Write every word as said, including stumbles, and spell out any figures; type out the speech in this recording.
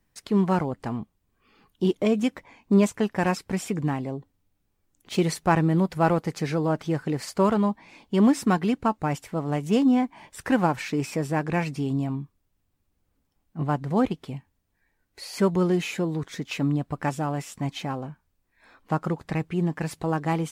воротам. И Эдик несколько раз просигналил. Через пару минут ворота тяжело отъехали в сторону, и мы смогли попасть во владение, скрывавшееся за ограждением. Во дворике все было еще лучше, чем мне показалось сначала. Вокруг тропинок располагались